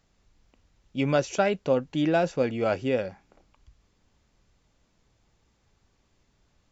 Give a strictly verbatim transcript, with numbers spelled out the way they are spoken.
you must try Tortillas when you are here